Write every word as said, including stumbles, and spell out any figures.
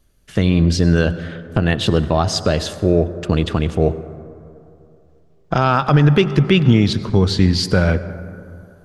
themes in the financial advice space for twenty twenty-four? Uh, I mean, the big the big news, of course, is the